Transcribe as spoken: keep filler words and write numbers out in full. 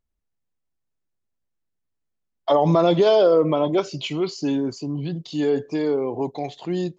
Alors Malaga, euh, Malaga, si tu veux, c'est c'est une ville qui a été euh, reconstruite